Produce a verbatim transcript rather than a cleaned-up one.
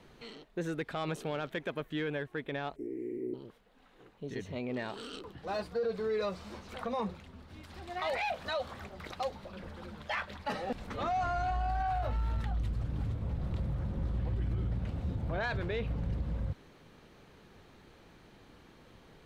This is the calmest one. I picked up a few and they're freaking out. He's Dude. just hanging out. Last bit of Doritos. Come on. Oh, no. Oh. Oh. What happened, B?